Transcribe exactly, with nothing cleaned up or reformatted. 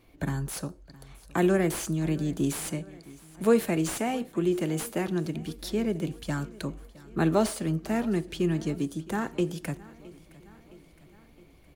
pranzo. Allora il Signore gli disse: voi farisei pulite l'esterno del bicchiere e del piatto, ma il vostro interno è pieno di avidità e di cattiveria.